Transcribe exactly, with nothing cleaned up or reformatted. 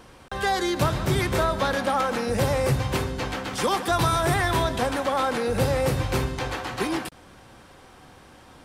तेरी भक्ति तो वरदान है, जो कमाए वो धनवान है।